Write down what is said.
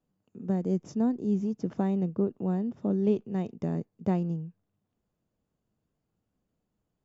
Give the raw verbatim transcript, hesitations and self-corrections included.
but it's not easy to find a good one for late night di- dining